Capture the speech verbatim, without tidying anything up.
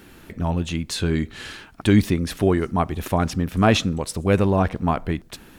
technology to do things for you. It might be to find some information. What's the weather like? It might be